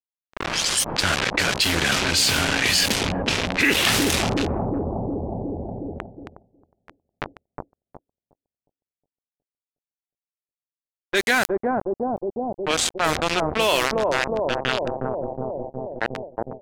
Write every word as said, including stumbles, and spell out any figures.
Time to cut you down to size. The gun, the gun, the gun, the gun was found on the floor.